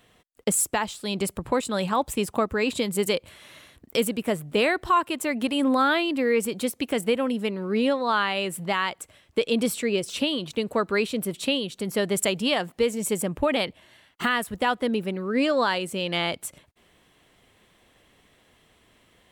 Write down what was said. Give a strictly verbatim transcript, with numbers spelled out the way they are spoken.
especially and disproportionately helps these corporations? Is it is it because their pockets are getting lined, or is it just because they don't even realize that the industry has changed and corporations have changed? And so this idea of business is important has, without them even realizing it,